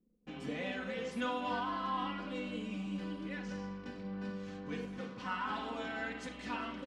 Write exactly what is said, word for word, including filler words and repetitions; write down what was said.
There is no army, yes, with the power to come.